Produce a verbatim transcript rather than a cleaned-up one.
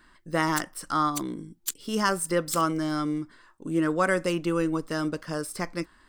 that um, he has dibs on them. You know, what are they doing with them? Because technically